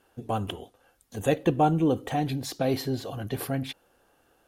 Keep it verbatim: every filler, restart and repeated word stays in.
bundle, the vector bundle of tangent spaces on a differential.